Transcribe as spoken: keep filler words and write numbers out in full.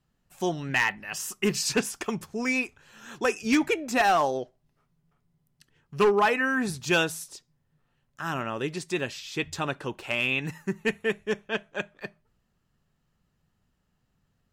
madness. It's just complete, like, you can tell the writers just, I don't know, they just did a shit ton of cocaine.